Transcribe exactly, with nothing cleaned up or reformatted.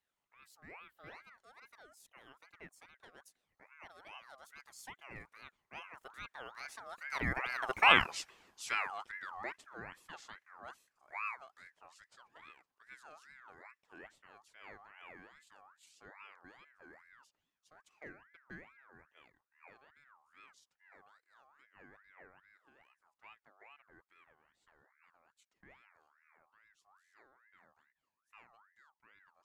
I'm sorry for even even if it's screw thinking it's saying that it's well well just make a second well the people that's a little better well the cars so you're much more efficient with well equals it's a man because it's a right course so it's a well so it's so right course so it's a right